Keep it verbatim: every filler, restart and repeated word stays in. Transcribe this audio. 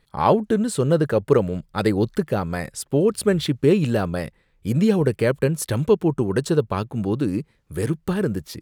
அவுட்டுன்னு சொன்னதுக்கு அப்புறமும் அதை ஒத்துக்காம ஸ்போர்ட்ஸ்மேன்ஷிப்பே இல்லாம இந்தியாவோட கேப்டன் ஸ்டம்ப போட்டு உடைச்சத பாக்கும்போது வெறுப்பா இருந்துச்சு.